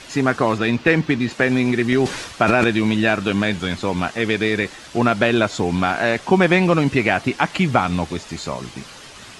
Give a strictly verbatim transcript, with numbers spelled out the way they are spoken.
Sì, ma cosa? In tempi di spending review parlare di un miliardo e mezzo, insomma, è vedere una bella somma. Eh, come vengono impiegati? A chi vanno questi soldi?